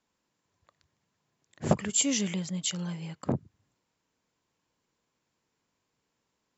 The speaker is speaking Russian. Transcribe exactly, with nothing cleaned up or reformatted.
включи железный человек